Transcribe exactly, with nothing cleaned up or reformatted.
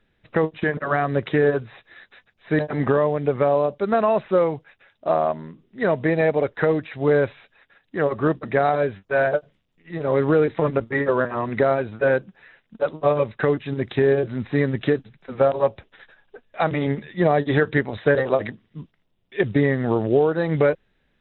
coaching around the kids, seeing them grow and develop. And then also, um, you know, being able to coach with, you know, a group of guys that, you know, are really fun to be around, guys that, that love coaching the kids and seeing the kids develop. I mean, you know, you hear people say, like, it being rewarding, but